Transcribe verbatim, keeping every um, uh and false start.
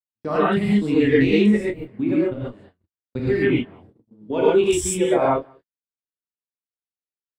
John Hensley, their names, we don't know them. But hear me. What do we see about